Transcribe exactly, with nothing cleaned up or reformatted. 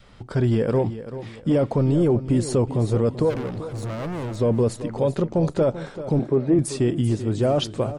karijeru. Iako nije upisao konzervatorijum, znanje iz oblasti kontrapunkta, kompozicije i izvođaštva